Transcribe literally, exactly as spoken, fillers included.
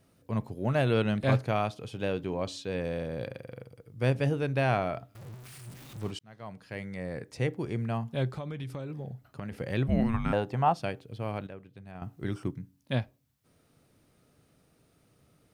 under corona lavede du en ja. podcast, og så lavede du også, øh, hvad, hvad hed den der, hvor du snakker omkring øh, tabuemner? Ja, comedy for alvor. Comedy for alvor, mm. du lavede, det er meget sejt, og så har du lavet den her Ølklubben. Ja.